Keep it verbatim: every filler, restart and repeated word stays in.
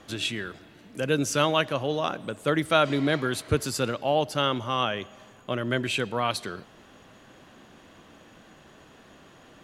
this year. That doesn't sound like a whole lot, but thirty-five new members puts us at an all-time high on our membership roster.